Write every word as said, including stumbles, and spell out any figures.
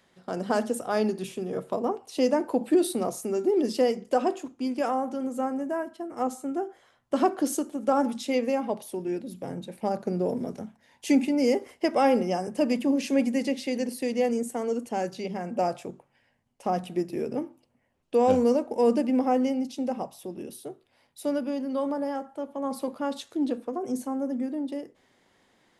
Hani herkes aynı düşünüyor falan. Şeyden kopuyorsun aslında değil mi? Şey, daha çok bilgi aldığını zannederken aslında daha kısıtlı, dar bir çevreye hapsoluyoruz bence farkında olmadan. Çünkü niye? Hep aynı yani. Tabii ki hoşuma gidecek şeyleri söyleyen insanları tercihen daha çok takip ediyorum. Doğal Evet. olarak orada bir mahallenin içinde hapsoluyorsun. Sonra böyle normal hayatta falan sokağa çıkınca falan insanları görünce